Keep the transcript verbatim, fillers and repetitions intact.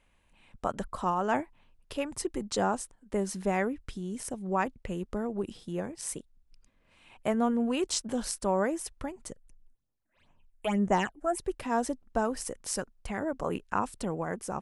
But the color came to be just this very piece of white paper we here see, and on which the story is printed. And that was because it boasted so terribly afterwards of